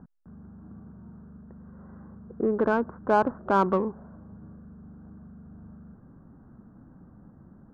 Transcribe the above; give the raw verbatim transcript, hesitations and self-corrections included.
играть в star stable